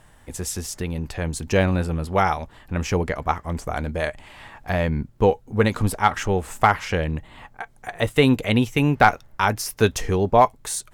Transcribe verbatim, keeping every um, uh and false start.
it's assisting in terms of journalism as well, and I'm sure we'll get back onto that in a bit. Um, but when it comes to actual fashion, I think anything that adds to the toolbox